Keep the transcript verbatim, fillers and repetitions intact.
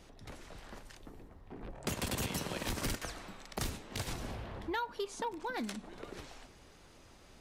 No, he's so one.